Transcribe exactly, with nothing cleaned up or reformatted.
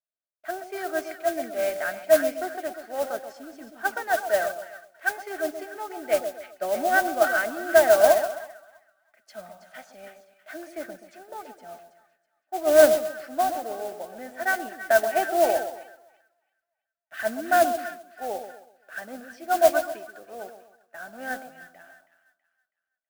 탕수육을 시켰는데 남편이 소스를 부어서 진심 화가 났어요. 탕수육은 찍먹인데 너무하는 거 아닌가요? 그쵸, 사실 탕수육은 찍먹이죠. 혹은 부먹으로 먹는 사람이 있다고 해도 반만 붓고 반은 찍어 먹을 수 있도록 나눠야 됩니다.